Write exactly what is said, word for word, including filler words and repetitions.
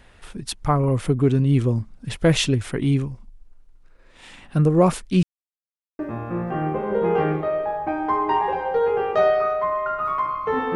its power for good and evil, especially for evil. And the rough east